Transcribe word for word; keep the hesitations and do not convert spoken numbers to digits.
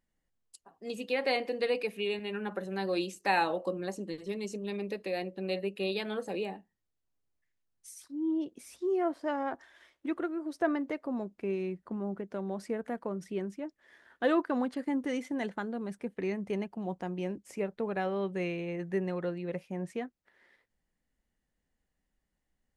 Ni siquiera te da a entender de que Frieren era una persona egoísta o con malas intenciones, simplemente te da a entender de que ella no lo sabía. Sí, sí, o sea, yo creo que justamente como que, como que tomó cierta conciencia. Algo que mucha gente dice en el fandom es que Frieren tiene como también cierto grado de, de neurodivergencia.